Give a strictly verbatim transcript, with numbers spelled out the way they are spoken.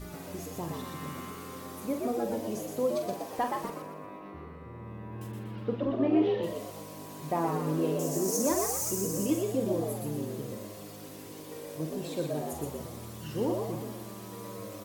фисташковый. Цвет молодых листочков так, что трудно решить, давние они друзья или близкие родственники. Вот еще два цвета. Желтый